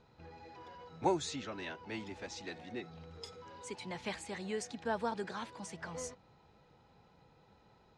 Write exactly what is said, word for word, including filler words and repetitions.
Moi aussi j'en ai un, mais il est facile à deviner. C'est une affaire sérieuse qui peut avoir de graves conséquences.